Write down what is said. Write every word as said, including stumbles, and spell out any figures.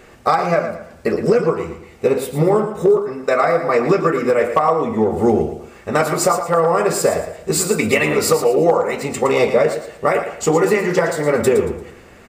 I have a liberty, that it's more important that I have my liberty that I follow your rule. And that's what South Carolina said. This is the beginning of the Civil War in eighteen twenty-eight, guys, right? So what is Andrew Jackson going to do?